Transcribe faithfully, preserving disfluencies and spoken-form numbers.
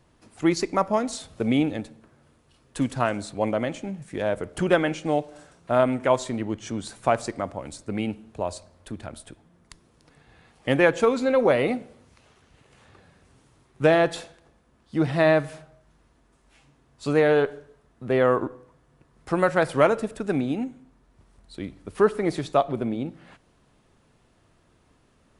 three sigma points, the mean and two times one dimension. If you have a two-dimensional um, Gaussian, you would choose five sigma points, the mean plus two times two. And they are chosen in a way that you have, so they are, they are parameterized relative to the mean. So you, the first thing is you start with the mean.